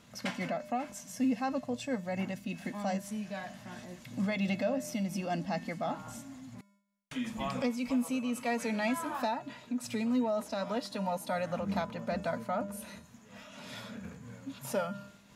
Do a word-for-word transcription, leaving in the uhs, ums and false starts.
with your dart frogs. So you have a culture of ready to feed fruit flies ready to go as soon as you unpack your box. As you can see, these guys are nice and fat, extremely well established and well started little captive bred dart frogs. So